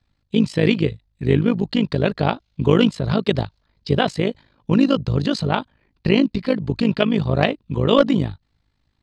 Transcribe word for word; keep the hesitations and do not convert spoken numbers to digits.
ᱤᱧ ᱥᱟᱹᱨᱤᱜᱮ railway booking ᱠᱞᱟᱨᱠᱟᱜ ᱜᱚᱲᱚᱧ ᱥᱟᱨᱦᱟᱣ ᱠᱮᱫᱟ ᱪᱮᱫᱟᱜ ᱥᱮ ᱩᱱᱤ ᱫᱚ ᱫᱷᱳᱨᱡᱳ ᱥᱟᱞᱟᱜ ᱴᱨᱮᱱ ᱴᱤᱠᱤᱴ ᱵᱩᱠᱤᱝ ᱠᱟᱹᱢᱤ ᱦᱚᱨᱟᱭ ᱜᱚᱲᱚ ᱟᱹᱫᱤᱧᱟ ᱾